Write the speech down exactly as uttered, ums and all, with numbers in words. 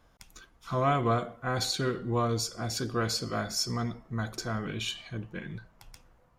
However, Astor was as aggressive as Simon McTavish had been.